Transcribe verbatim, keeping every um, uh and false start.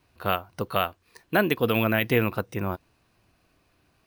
かとか、なんで子供が泣いているのかっていうのは